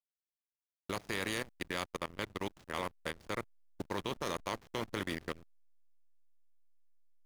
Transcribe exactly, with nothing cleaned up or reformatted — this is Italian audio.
La serie, ideata da Mel Brooks e Alan Spencer, fu prodotta da Touchstone Television.